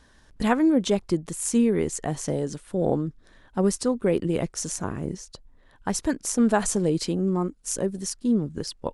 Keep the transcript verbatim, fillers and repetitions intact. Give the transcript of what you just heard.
But having rejected the serious essay as a form, I was still greatly exercised. I spent some vacillating months over the scheme of this book.